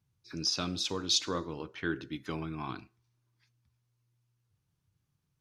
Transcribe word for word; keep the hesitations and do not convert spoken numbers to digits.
And some sort of struggle appeared to be going on.